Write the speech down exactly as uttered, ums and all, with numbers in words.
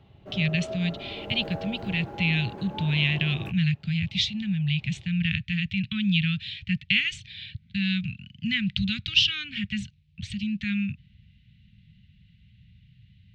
Kérdezte, hogy Erika, te mikor ettél utoljára meleg kaját, és én nem emlékeztem rá. Tehát én annyira, tehát ez ö, nem tudatosan, hát ez szerintem